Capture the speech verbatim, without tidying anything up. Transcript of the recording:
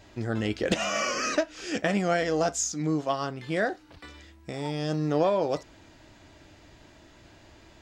her naked. Anyway, let's move on here. And whoa, what's